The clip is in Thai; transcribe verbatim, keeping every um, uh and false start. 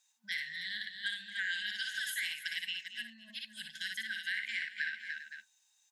เหมือนรองเท้าแล้วก็คือใส่ปกติแต่ว่าเอ๊ะเหมือนเขาจะแบบว่าแอบแบบ